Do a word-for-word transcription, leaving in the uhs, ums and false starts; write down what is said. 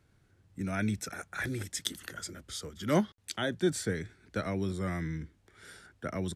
you know, I need to, I need to give you guys an episode, you know? I did say that I was, um, that I was